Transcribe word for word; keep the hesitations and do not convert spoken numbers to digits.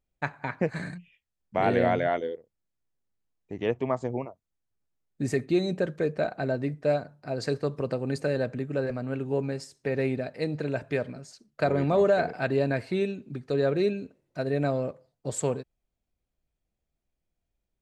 Vale, vale, Em, vale, bro. Si quieres tú me haces una. Dice, ¿quién interpreta a la adicta al sexo protagonista de la película de Manuel Gómez Pereira, Entre las piernas? Carmen Uy, no Maura, sé. Ariana Gil, Victoria Abril, Adriana O- Osores.